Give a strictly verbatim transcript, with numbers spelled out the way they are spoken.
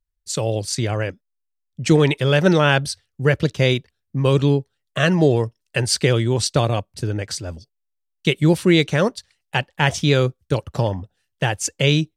Sol C R M. Join eleven Labs, Replicate, Modal, and more, and scale your startup to the next level. Get your free account at attio dot com. That's A